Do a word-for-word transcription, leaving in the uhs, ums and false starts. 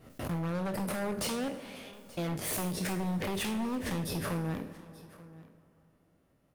I'm really looking forward to it. And thank you for being patient with me. Thank you for